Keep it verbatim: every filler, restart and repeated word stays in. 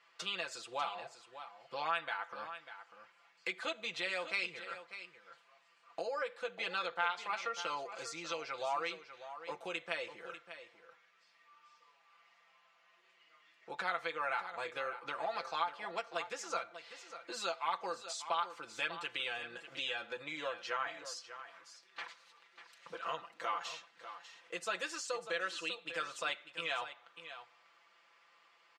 Martinez as well, the linebacker. It could be J O K here. Or it could be another pass rusher, so Azeez Ojulari or Kwity Paye here. We'll kind of figure it out. Like they're they're on the clock here. What like this is a this is an awkward spot for them to be in the uh, the New York Giants. But oh my gosh, it's like this is so bittersweet because it's like you know